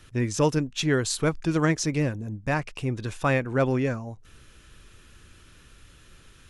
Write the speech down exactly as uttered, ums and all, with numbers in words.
The exultant cheer swept through the ranks again, and back came the defiant rebel yell.